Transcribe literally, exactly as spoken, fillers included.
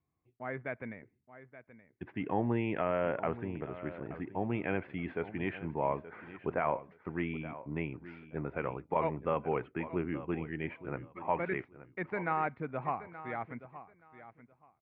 Why is that the name? Why is that the name? It's the only, uh, I was thinking about this recently, it's the only N F C Sesame Nation blog without three names in the title, like blogging oh. the boys, Bleeding Blue, Bleeding Green Nation, and then Hog Safe. It's, it's a nod to the Hawks, the offensive Hawks.